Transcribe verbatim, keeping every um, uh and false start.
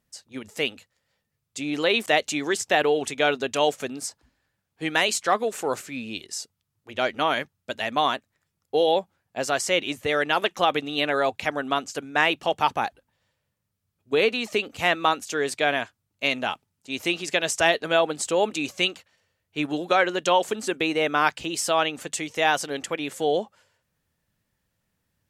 you would think. Do you leave that? Do you risk that all to go to the Dolphins, who may struggle for a few years? We don't know, but they might. Or, as I said, is there another club in the N R L Cameron Munster may pop up at? Where do you think Cam Munster is going to end up? Do you think he's going to stay at the Melbourne Storm? Do you think he will go to the Dolphins and be their marquee signing for two thousand twenty-four?